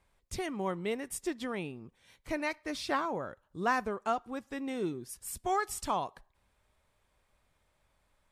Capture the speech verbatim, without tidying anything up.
ten more minutes to dream. Connect the shower. Lather up with the news. Sports talk.